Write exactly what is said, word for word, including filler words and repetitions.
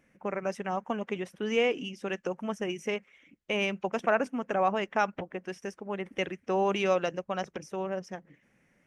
correlacionado con lo que yo estudié y sobre todo, como se dice, eh, en pocas palabras, como trabajo de campo, que tú estés como en el territorio, hablando con las personas, o sea,